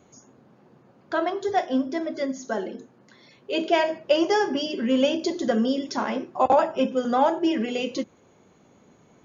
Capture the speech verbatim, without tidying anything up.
Coming to the intermittent swelling, it can either be related to the meal time or it will not be related